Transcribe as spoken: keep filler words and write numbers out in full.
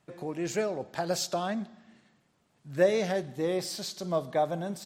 called Israel or Palestine. They had their system of governance.